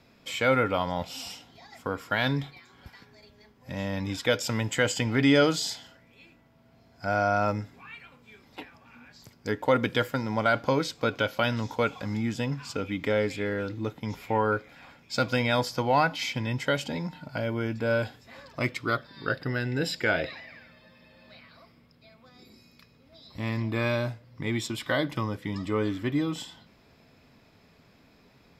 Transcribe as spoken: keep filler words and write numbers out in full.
shout out almost for a friend, and he's got some interesting videos. Um, they're quite a bit different than what I post, but I find them quite amusing. So if you guys are looking for something else to watch and interesting, I would uh, like to rec recommend this guy. And uh, maybe subscribe to him if you enjoy these videos.